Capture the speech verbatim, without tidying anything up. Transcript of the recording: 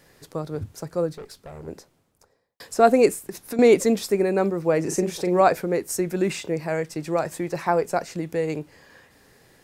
It's part of a psychology experiment. So I think it's, for me, it's interesting in a number of ways. It's interesting right from its evolutionary heritage right through to how it's actually being